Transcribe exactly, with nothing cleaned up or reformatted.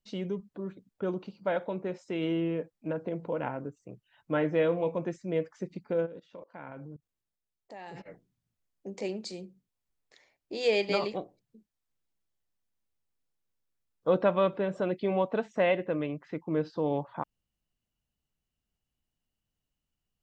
sentido por, pelo que, que vai acontecer na temporada, assim. Mas é um acontecimento que você fica chocado. Tá, entendi. E ele, Não, ele... eu tava pensando aqui em uma outra série também que você começou a